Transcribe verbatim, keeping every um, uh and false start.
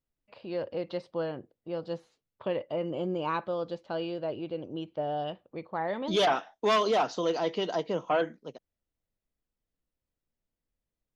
you it just wouldn't, you'll just put it in, in the app, it'll just tell you that you didn't meet the requirements? Yeah. Well, yeah. So like I could I could hard like